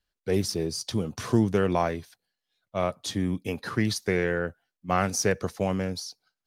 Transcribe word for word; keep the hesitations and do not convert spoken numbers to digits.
basis to improve their life, uh, to increase their mindset performance,